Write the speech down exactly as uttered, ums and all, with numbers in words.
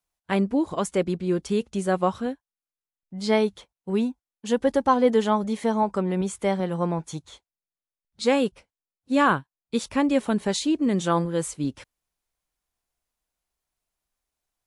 Ein Buch aus der Bibliothek dieser Woche? Jake, oui, je peux te parler de genres différents comme le mystère et le romantique. Jake, ja, ich kann dir von verschiedenen Genres wie